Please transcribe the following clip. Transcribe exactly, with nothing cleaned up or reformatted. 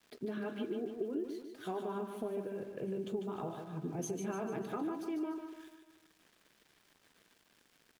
eine H P U und Traumafolgesymptome auch haben. Also sie haben ein Traumathema,